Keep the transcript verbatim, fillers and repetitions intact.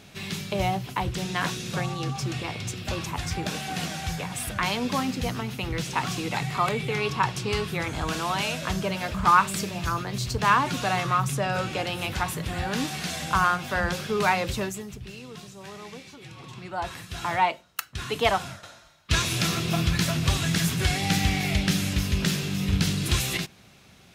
if I did not bring you to get a tattoo with me. Yes, I am going to get my fingers tattooed at Color Theory Tattoo here in Illinois. I'm getting a cross to pay homage to that, but I'm also getting a crescent moon um, for who I have chosen to be, which is a little witchy. Wish me luck. All right, te quiero.